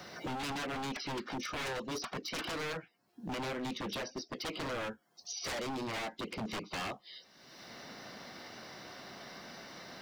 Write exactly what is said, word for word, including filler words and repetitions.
and we never need to control this particular, we never need to adjust this particular setting in your apt config file.